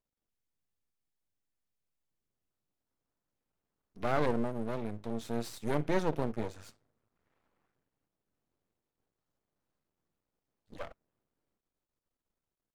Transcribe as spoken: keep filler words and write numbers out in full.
Dale, hermano, dale. Entonces, ¿yo empiezo o tú empiezas? Ya.